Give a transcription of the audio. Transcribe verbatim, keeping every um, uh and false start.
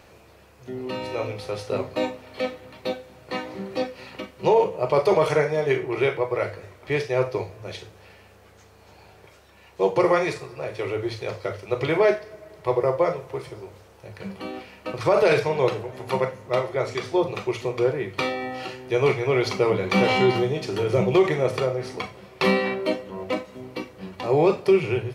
основным составом. Ну, а потом охраняли уже по бракам. Песня о том, значит. Ну, барабанист, знаете, я уже объяснял как-то. Наплевать по барабану, пофигу. Вот хватались мы много афганских слов на пуштундари, где нужно, не нужно вставлять. Так что извините за, за много иностранных слов. А вот уже